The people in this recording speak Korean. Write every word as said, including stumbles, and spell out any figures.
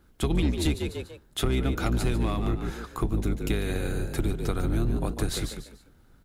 조금 일찍 저희 이런 감사의 마음을 그분들께 드렸더라면 어땠을까?